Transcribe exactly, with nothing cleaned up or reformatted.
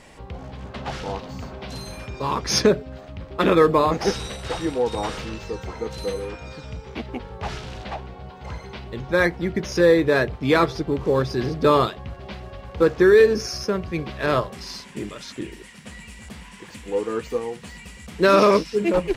Box. Box. Another box. A few more boxes, that's, that's better. In fact, you could say that the obstacle course is done. But there is something else we must do. Explode ourselves? No. no.